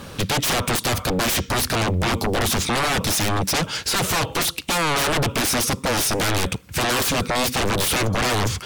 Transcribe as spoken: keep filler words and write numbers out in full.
И тъй, че тази оставка беше поискана от Бойко Борисов миналата седмица, са в отпуск и няма да присъстват на заседанието. Финансовият министър Владислав Горанов